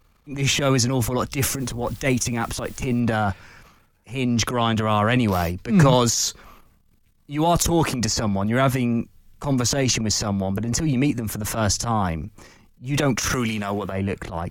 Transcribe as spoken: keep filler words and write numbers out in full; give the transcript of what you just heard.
this show is an awful lot different to what dating apps like Tinder, Hinge, Grindr are anyway, because mm. you are talking to someone, you're having conversation with someone, but until you meet them for the first time, you don't truly know what they look like.